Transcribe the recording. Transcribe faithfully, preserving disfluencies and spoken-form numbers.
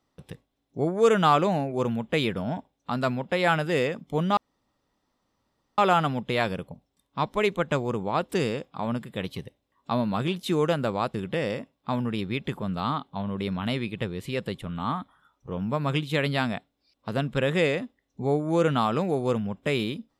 ஒவ்வொரு நாளும் ஒரு முட்டையிடும். அந்த முட்டையானது பொன்னாலான முட்டையாக இருக்கும். அப்படிப்பட்ட ஒரு வாத்து அவனுக்கு கிடைச்சிது. அவன் மகிழ்ச்சியோடு அந்த வாத்துக்கிட்டு அவனுடைய வீட்டுக்கு வந்தான். அவனுடைய மனைவி கிட்ட விஷயத்தை சொன்னான். ரொம்ப மகிழ்ச்சி அடைஞ்சாங்க. அதன் பிறகு ஒவ்வொரு நாளும் ஒவ்வொரு முட்டை